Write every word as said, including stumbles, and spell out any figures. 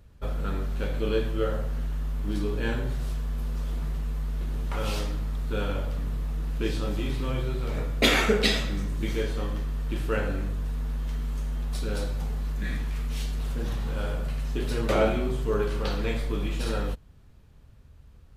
and calculate where we will end. And uh, based on these noises, uh, we get some different, uh, different, uh, different values for the, for the next position. And